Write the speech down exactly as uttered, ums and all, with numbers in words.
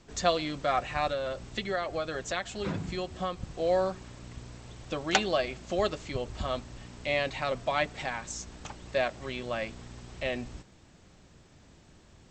tell you about how to figure out whether it's actually the fuel pump or the relay for the fuel pump, and how to bypass that relay and